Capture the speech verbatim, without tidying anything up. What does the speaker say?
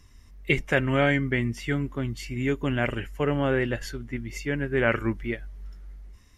Esta nueva invención coincidió con la reforma de las subdivisiones de la rupia.